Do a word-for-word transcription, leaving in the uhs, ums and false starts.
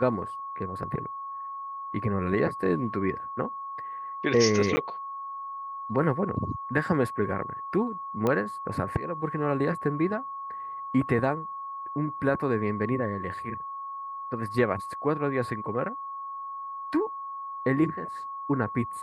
Digamos que es bastante loco. Y que no la liaste en tu vida, ¿no? Pero tú estás Eh, loco. bueno, bueno, déjame explicarme. Tú mueres, vas al cielo porque no la liaste en vida y te dan un plato de bienvenida a elegir. Entonces llevas cuatro días sin comer, tú eliges una pizza.